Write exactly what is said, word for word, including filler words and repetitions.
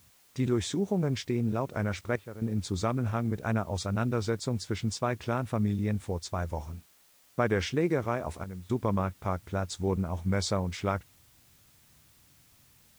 Die Durchsuchungen stehen laut einer Sprecherin im Zusammenhang mit einer Auseinandersetzung zwischen zwei Clanfamilien vor zwei Wochen. Bei der Schlägerei auf einem Supermarktparkplatz wurden auch Messer und Schlag